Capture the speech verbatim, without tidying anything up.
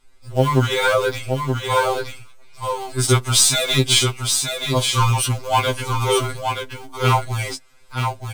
One reality, one reality is a percentage, a percentage of those who wanna do good, wanna do good, outweighs, outweighs.